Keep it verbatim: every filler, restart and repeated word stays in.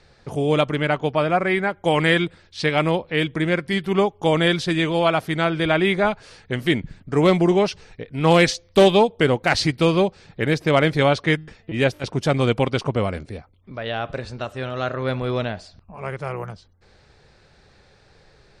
Jugó la primera Copa de la Reina, con él se ganó el primer título, con él se llegó a la final de la Liga. En fin, Rubén Burgos eh, no es todo, pero casi todo en este Valencia Basket, y ya está escuchando Deportes Cope Valencia. Vaya presentación. Hola Rubén, muy buenas. Hola, ¿qué tal? Buenas.